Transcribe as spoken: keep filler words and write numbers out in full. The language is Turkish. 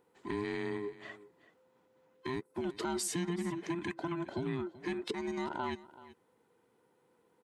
Bu tavsiyeleri hem ekonomik oluyor hem kendine ait